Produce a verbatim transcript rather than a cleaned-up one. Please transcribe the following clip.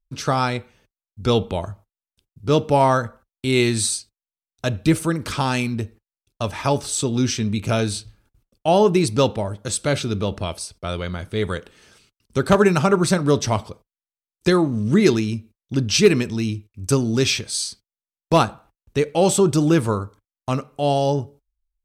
try Built Bar. Built Bar is a different kind of health solution because all of these Built Bars, especially the Built Puffs, by the way, my favorite, they're covered in one hundred percent real chocolate. They're really, legitimately delicious. But they also deliver on all